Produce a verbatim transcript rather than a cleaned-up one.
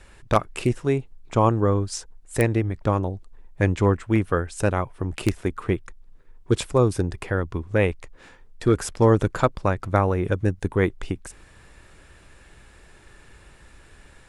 Doc Keithley, John Rose, Sandy McDonald, and George Weaver set out from Keithley Creek, which flows into Caribou Lake, to explore the cup-like valley amid the Great Peaks.